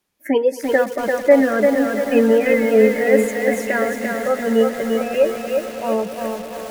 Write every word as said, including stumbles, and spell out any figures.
Finished top of the Northern Premier Leaguers first round for winning the play-off.